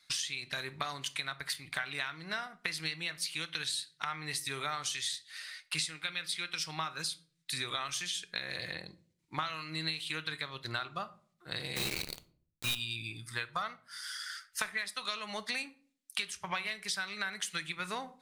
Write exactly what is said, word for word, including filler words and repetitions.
τα rebounds και να παίξει καλή άμυνα. Παίζει με μία από τις χειρότερες άμυνες της διοργάνωσης και συνολικά μία από τις χειρότερες ομάδες της διοργάνωσης. Ε, μάλλον είναι χειρότερη και από την Άλμπα, ε, η Βλερμπάν. Θα χρειαστεί τον καλό Μότλι και τους Παπαγιάννη και Σανλή να ανοίξουν το γήπεδο.